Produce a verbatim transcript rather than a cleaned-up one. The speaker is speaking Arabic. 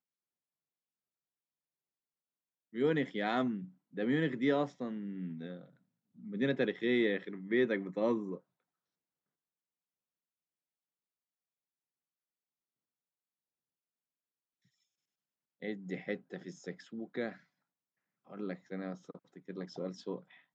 ميونخ يا عم، ده ميونخ دي اصلا آه، مدينة تاريخية، يخرب بيتك بتهزر. ادي حتة في السكسوكة. اقول لك ثانية بس افتكر لك سؤال سوء.